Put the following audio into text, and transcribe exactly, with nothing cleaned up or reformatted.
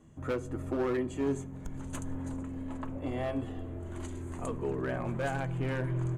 Press to four inches, and I'll go around back here.